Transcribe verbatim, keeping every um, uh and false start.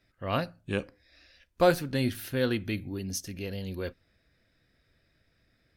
right? Yep. Both would need fairly big wins to get anywhere.